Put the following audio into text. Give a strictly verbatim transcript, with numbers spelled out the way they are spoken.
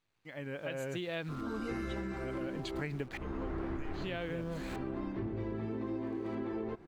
Eine als D M äh, äh, entsprechende Payload. Ja, genau.